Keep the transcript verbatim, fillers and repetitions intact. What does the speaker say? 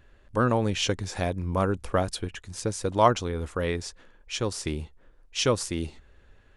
Byrne only shook his head and muttered threats which consisted largely of the phrase, "She'll see, she'll see."